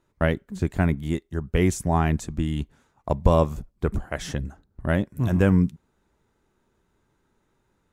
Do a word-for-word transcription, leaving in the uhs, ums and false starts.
right? To kind of get your baseline to be above depression, right? Mm-hmm. And then